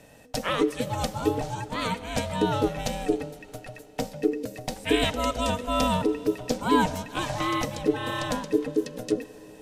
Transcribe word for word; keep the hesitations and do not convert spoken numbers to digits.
àti gbogbo bàbá nínú mi. Ṣé gbogbo